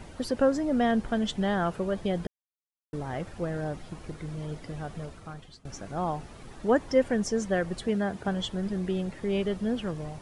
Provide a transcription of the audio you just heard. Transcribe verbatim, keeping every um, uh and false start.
For supposing a man punished now for what he had done in life, whereof he could be made to have no consciousness at all, what difference is there between that punishment and being created miserable?